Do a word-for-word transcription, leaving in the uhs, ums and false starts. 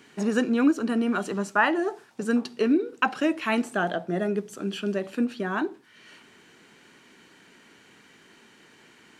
Also wir sind ein junges Unternehmen aus Eberswalde. Wir sind im April kein Start-up mehr, dann gibt es uns schon seit fünf Jahren.